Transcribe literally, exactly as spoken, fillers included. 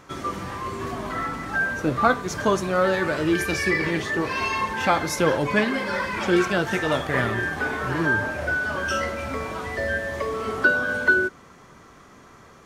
So the park is closing earlier, but at least the souvenir store shop is still open. So he's gonna take a look around. Ooh.